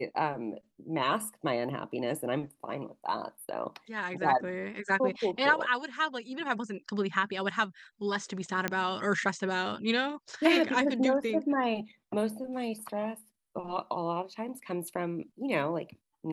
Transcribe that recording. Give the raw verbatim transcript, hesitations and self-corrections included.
um, mask my unhappiness, and I'm fine with that. So yeah, exactly, yeah. exactly. Cool, cool, cool. And I, I would have like, even if I wasn't completely happy, I would have less to be sad about or stressed about. You know, yeah, like, I could do most things. Of my most of my stress a lot, a lot of times comes from, you know, like